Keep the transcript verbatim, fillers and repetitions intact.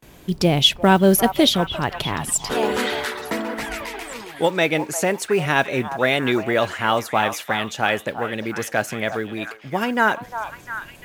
Dish, Bravo's official podcast. Well, Megan, since we have a brand new Real Housewives franchise that we're going to be discussing every week, why not